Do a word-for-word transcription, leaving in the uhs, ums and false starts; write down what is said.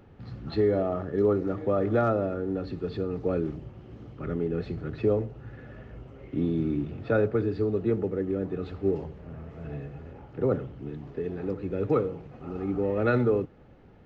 Llega el gol en una jugada aislada, en una situación en la cual para mí no es infracción. Y ya después del segundo tiempo prácticamente no se jugó. Eh, pero bueno, es la lógica del juego. Cuando el equipo va ganando,